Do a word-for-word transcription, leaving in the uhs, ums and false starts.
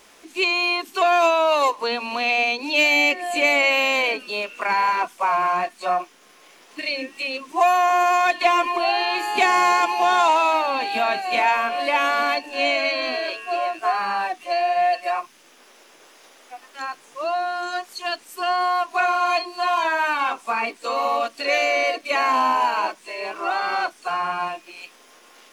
Дідовими нігде не пропадем. Тринти воля мися мою, земля не наберем. Когда кончится война, пойдут ребята ротами.